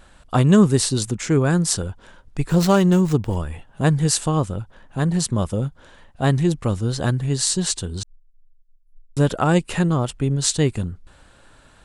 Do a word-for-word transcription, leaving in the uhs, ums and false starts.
I know this is the true answer, because I know the boy, and his father, and his mother, and his brothers and his sisters, that I cannot be mistaken.